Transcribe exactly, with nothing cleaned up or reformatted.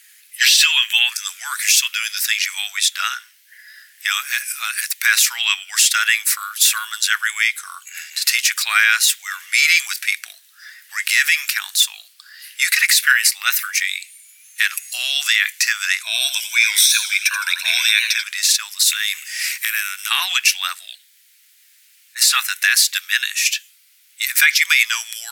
you're still involved in the work. You're still doing the things you've always done. You know, at, at the pastoral level, we're studying for sermons every week or to teach a class. We're meeting with people. We're giving counsel. You can experience lethargy and all the activity, all the wheels still be turning, all the activity is still the same. And at a knowledge level, it's not that that's diminished. In fact, you may know more